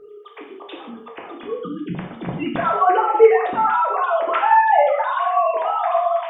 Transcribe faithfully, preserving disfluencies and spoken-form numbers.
ìgbà wo ló bí ẹ náà wà wá?